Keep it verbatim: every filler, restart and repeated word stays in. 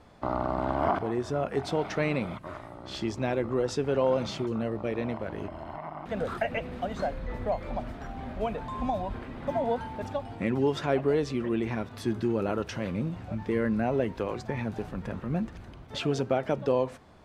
But it's, uh, it's all training. She's not aggressive at all, and she will never bite anybody. You can do it. Hey, hey, on your side. Girl, come on. Wound it. Come on, Wolf. Come on, Wolf. Let's go. In wolves hybrids, you really have to do a lot of training. They are not like dogs. They have different temperament. She was a backup dog.